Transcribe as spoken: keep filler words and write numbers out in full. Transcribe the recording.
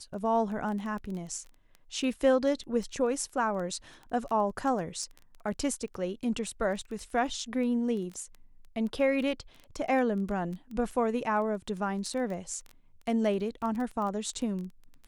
pot of all her unhappiness. She filled it with choice flowers of all colors, artistically interspersed with fresh green leaves, and carried it to Erlenbrunn before the hour of divine service, and laid it on her father's tomb.